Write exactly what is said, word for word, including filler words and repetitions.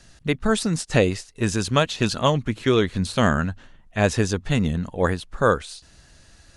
A person's taste is as much his own peculiar concern as his opinion or his purse.